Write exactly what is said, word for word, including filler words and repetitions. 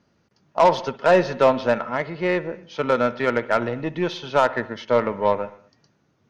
Als de prijzen dan zijn aangegeven, zullen natuurlijk alleen de duurste zaken gestolen worden.